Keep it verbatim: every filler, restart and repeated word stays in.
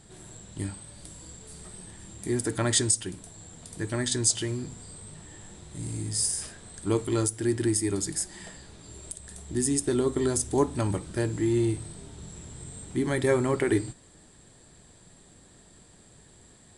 Yeah, here's the connection string. The connection string is localhost three three zero six. This is the localhost port number that we we might have noted it.